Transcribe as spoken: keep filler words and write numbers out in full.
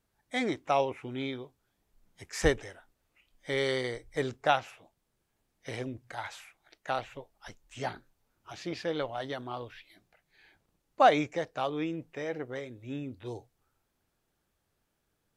en Estados Unidos, etcétera. Eh, el caso es un caso, el caso haitiano, así se lo ha llamado siempre. País que ha estado intervenido.